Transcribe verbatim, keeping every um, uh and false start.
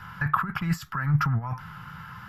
I quickly sprang toward